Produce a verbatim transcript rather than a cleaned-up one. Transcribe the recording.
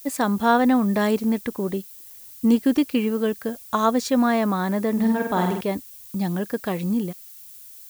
സംഭാവന ഉണ്ടായിരുന്നിട്ടുകൂടി നികുതി കിഴിവുകൾക്ക് ആവശ്യമായ മാനദണ്ഡങ്ങൾ പാലിക്കാൻ ഞങ്ങൾക്ക് കഴിഞ്ഞില്ല.